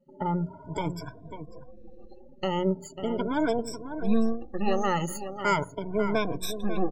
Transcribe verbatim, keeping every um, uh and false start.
um, data. And in the moment you realize how and you manage to do